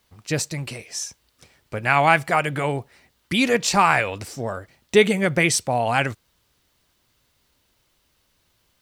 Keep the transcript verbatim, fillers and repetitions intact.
just in case. But now I've got to go beat a child for digging a baseball out of